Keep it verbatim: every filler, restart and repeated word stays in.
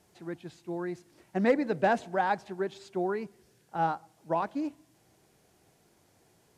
to riches stories. And maybe the best rags to rich story, uh, Rocky.